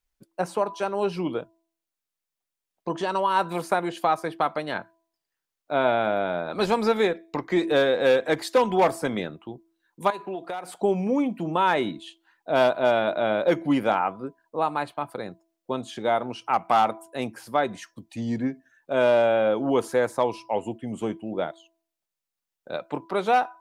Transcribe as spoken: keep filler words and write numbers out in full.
a sorte já não ajuda. Porque já não há adversários fáceis para apanhar. Uh, mas vamos a ver. Porque uh, uh, a questão do orçamento vai colocar-se com muito mais uh, uh, uh, acuidade lá mais para a frente. Quando chegarmos à parte em que se vai discutir uh, o acesso aos, aos últimos oito lugares. Uh, porque para já